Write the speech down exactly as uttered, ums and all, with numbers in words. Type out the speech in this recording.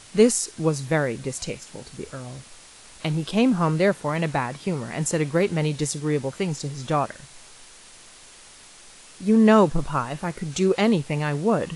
This was very distasteful to the Earl, and he came home therefore in a bad humour, and said a great many disagreeable things to his daughter. "You know, papa, if I could do anything I would,"